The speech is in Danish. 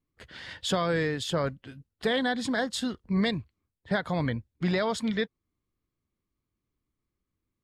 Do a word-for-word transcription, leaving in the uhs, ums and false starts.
Så, øh, så dagen er ligesom altid, men her kommer men. Vi laver sådan lidt